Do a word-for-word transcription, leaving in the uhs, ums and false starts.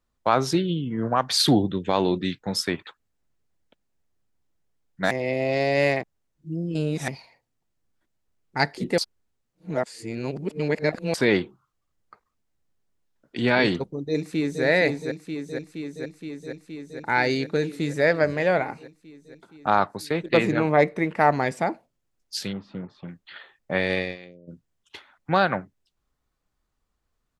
Quase um absurdo o valor de concerto, né? É. Isso. Aqui tem assim, não, não é com Sei. E aí? então quando ele fizer, ele fizer, ele fizer, ele fizer, ele fizer, aí quando ele fizer vai melhorar. Ah, com Tipo assim, certeza. não vai trincar mais, sabe? Sim, sim, sim. É, mano,